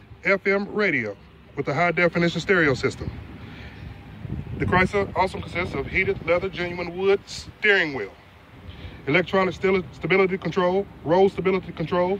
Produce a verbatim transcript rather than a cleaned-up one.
F M radio with a high-definition stereo system. The Chrysler also consists of heated leather genuine wood steering wheel, electronic stability control, roll stability control,